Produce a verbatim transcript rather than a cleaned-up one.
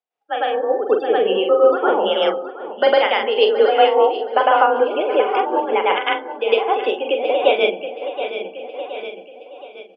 Vay vốn của chính quyền địa phương rất là nghèo. Bên cạnh việc được vay vốn, bà con được giới thiệu các mô hình làm ăn để phát triển kinh tế gia đình.